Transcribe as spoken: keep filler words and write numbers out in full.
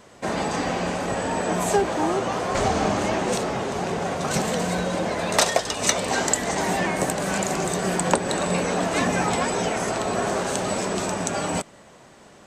That's so cool.